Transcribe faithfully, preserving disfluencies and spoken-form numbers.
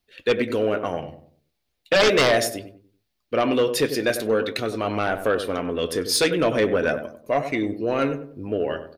that be going on. It ain't nasty, but I'm a little tipsy. That's the word that comes to my mind first when I'm a little tipsy. So, you know, hey, whatever. I'll hear one more.